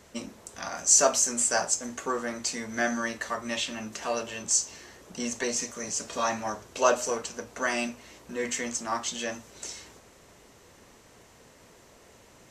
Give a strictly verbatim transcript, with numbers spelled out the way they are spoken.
uh, substance that's improving to memory, cognition, intelligence. These basically supply more blood flow to the brain, nutrients and oxygen.